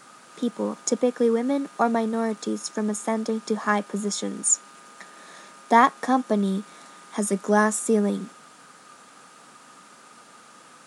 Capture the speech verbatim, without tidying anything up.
people, typically women or minorities, from ascending to high positions. That company has a glass ceiling.